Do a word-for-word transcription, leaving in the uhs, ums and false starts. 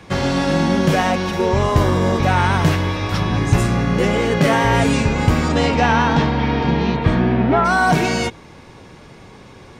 裏希望が崩れた夢がいつも